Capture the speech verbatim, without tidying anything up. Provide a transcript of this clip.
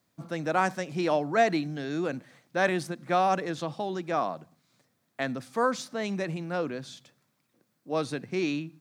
something that I think he already knew, and that is that God is a holy God. And the first thing that he noticed was that he